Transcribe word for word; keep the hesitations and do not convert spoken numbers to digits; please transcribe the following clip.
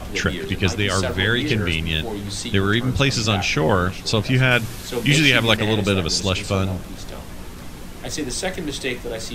trip because they are very convenient. There were even places on shore, so if you had, usually you have like a little bit of a slush fund. I'd say the second mistake that I see